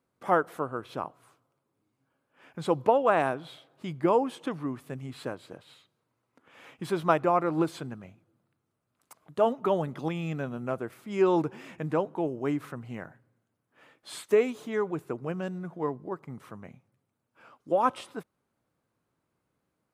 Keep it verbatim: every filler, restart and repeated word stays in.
part for herself. And so Boaz, he goes to Ruth and he says this. He says, my daughter, listen to me. Don't go and glean in another field, and don't go away from here. Stay here with the women who are working for me. Watch the